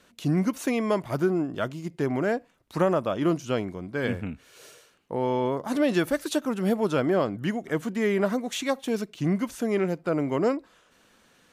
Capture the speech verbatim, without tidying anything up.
긴급 승인만 받은 약이기 때문에 불안하다 이런 주장인 건데 어, 하지만 이제 팩트 체크를 좀 해보자면 미국 에프디에이나 한국 식약처에서 긴급 승인을 했다는 거는